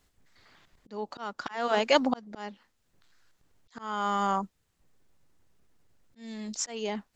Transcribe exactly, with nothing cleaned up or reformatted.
धोखा खाया हुआ है क्या बहुत बार? हाँ। हम्म, सही है।